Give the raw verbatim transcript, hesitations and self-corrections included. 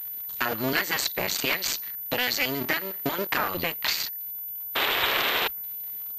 Algunes espècies presenten un càudex.